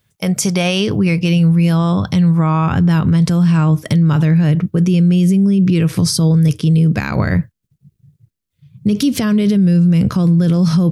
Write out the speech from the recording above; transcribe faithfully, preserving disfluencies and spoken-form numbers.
And today we are getting real and raw about mental health and motherhood with the amazingly beautiful soul, Nikki Neubauer. Nikki founded a movement called Little Hope